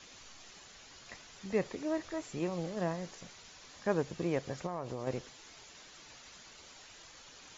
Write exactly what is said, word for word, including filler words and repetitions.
Сбер, ты говоришь красиво, мне нравится. Когда ты приятные слова говоришь.